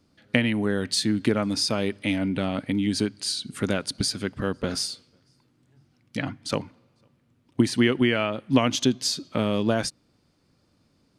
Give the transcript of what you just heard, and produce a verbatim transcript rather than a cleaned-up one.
anywhere to get on the site and uh, and use it for that specific purpose. Yeah, so we we, we uh, launched it uh, last